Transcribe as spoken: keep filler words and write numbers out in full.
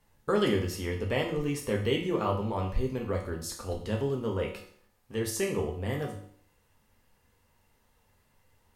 Earlier this year, the band released their debut album on Pavement Records called Devil in the Lake. Their single, Man of